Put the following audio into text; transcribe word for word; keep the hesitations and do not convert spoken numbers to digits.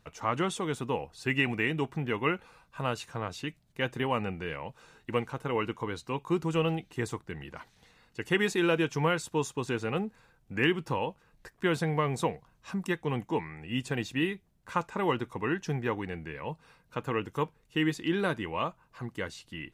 좌절 속에서도 세계 무대의 높은 벽을 하나씩 하나씩 깨뜨려 왔는데요. 이번 카타르 월드컵에서도 그 도전은 계속됩니다. 자, 케이비에스 일 라디오 주말 스포츠 스포츠에서는 내일부터 특별 생방송 함께 꾸는 꿈 이천이십이 카타르 월드컵을 준비하고 있는데요. 카타르 월드컵 케이비에스 일 라디오와 함께 하시기